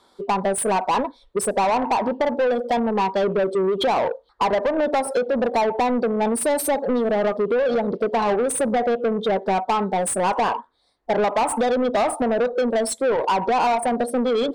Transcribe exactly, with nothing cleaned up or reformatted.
Di pantai selatan, wisatawan tak diperbolehkan memakai baju hijau. Adapun mitos itu berkaitan dengan sosok Nyi Roro Kidul yang diketahui sebagai penjaga pantai selatan. Terlepas dari mitos, menurut tim rescue ada alasan tersendiri